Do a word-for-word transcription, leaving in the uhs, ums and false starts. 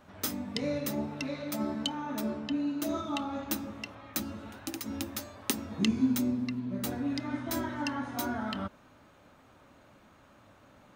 They don't care about a beyond. We